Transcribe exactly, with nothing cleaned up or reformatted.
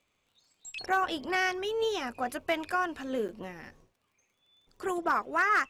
รออีกนานไหมเนี่ยกว่าจะเป็นก้อนผลึกอ่ะครูบอกว่า